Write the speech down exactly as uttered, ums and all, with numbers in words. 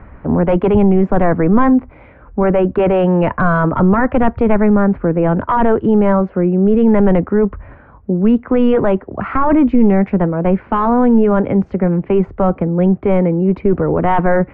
Were they getting a newsletter every month? Were they getting um, a market update every month? Were they on auto emails? Were you meeting them in a group weekly? Like, how did you nurture them? Are they following you on Instagram and Facebook and LinkedIn and YouTube or whatever?